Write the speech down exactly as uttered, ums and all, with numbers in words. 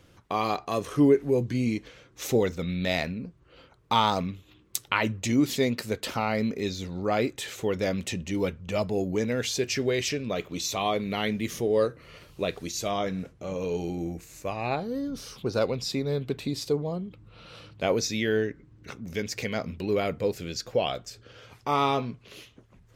uh, of who it will be for the men. Um, I do think the time is right for them to do a double winner situation like we saw in ninety-four, like we saw in oh five. Was that when Cena and Batista won? That was the year Vince came out and blew out both of his quads. Um,